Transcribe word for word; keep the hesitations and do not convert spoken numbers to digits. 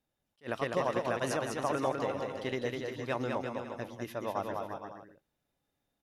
Quel rapport avec la réserve parlementaire? Quel est l'avis du gouvernement? Avis défavorable.